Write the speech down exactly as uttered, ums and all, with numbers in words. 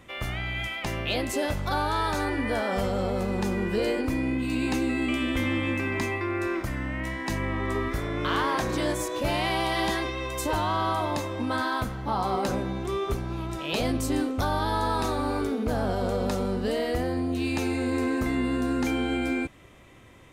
into unloving you. I just can't talk my heart into unloving you.